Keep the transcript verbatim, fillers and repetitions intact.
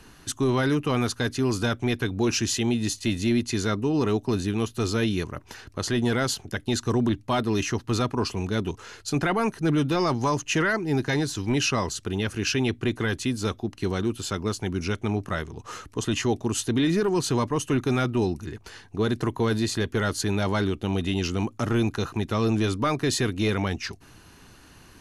Валюту она скатилась до отметок больше семьдесят девять за доллар и около девяносто за евро. Последний раз так низко рубль падал еще в позапрошлом году. Центробанк наблюдал обвал вчера и, наконец, вмешался, приняв решение прекратить закупки валюты согласно бюджетному правилу. После чего курс стабилизировался, вопрос только надолго ли. Говорит руководитель операций на валютном и денежном рынках Металлинвестбанка Сергей Романчук.